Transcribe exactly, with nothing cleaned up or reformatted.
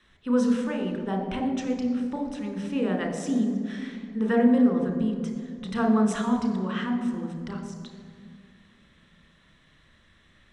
He was afraid with that penetrating, faltering fear that seemed, in the very middle of a beat, to turn one's heart into a handful of dust.